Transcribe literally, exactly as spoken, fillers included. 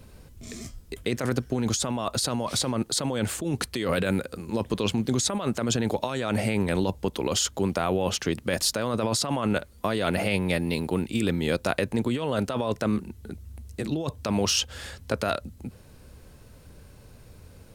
ei tarvita puhua niinku sama, sama, saman, samojen funktioiden lopputulos, mutta niinku saman tämmöisen niinku ajan hengen lopputulos kuin tämä Wall Street Bets, tai jollain tavalla saman ajan hengen niinku ilmiötä, että niinku jollain tavalla täm, luottamus tätä